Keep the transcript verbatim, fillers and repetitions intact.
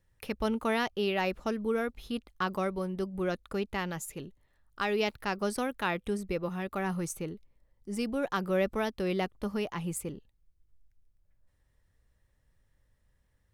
ক্ষেপণ কৰা এই ৰাইফলবোৰৰ ফিট আগৰ বন্দুকবোৰতকৈ টান আছিল আৰু ইয়াত কাগজৰ কাৰ্টুজ ব্যৱহাৰ কৰা হৈছিল যিবোৰ আগৰে পৰা তৈলাক্ত হৈ আহিছিল।